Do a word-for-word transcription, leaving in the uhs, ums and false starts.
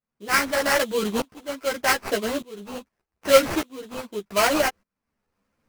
नाजाल्यार भुरगीं कितें करतात, सगळीं भुरगीं चडशीं भुरगीं हुतवाळी